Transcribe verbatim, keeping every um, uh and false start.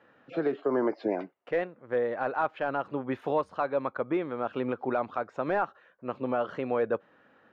שלי שלומי מצוין. כן, ועל אף שאנחנו בפרוס חג המכבים ומאחלים לכולם חג שמח, אנחנו מארחים מועד